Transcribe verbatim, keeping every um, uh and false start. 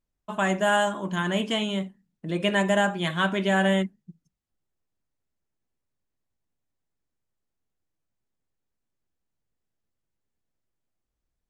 फायदा उठाना ही चाहिए। लेकिन अगर आप यहाँ पे जा रहे हैं।